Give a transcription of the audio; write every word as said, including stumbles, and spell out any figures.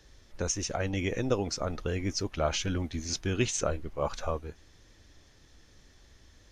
dass ich einige Änderungsanträge zur Klarstellung dieses Berichts eingebracht habe.